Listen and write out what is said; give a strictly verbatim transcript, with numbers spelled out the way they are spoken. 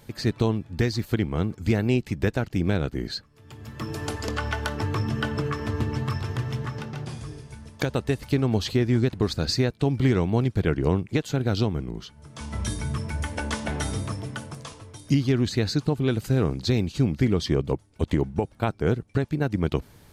έξι ετών Ντέζι Φρίμαν διανύει την τέταρτη ημέρα της. Κατατέθηκε νομοσχέδιο για την προστασία των πληρωμών υπερορριών για τους εργαζόμενους. Η γερουσιαστής των φιλελευθέρων Τζέιν Χιούμ δήλωσε ότι ο Μπομπ Κάτερ πρέπει να αντιμετωπίσει